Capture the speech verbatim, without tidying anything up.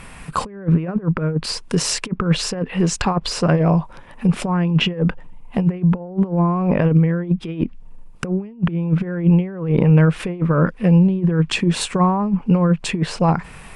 Clear of the other boats, the skipper set his topsail and flying jib, and they bowled along at a merry gait, the wind being very nearly in their favor, and neither too strong nor too slack.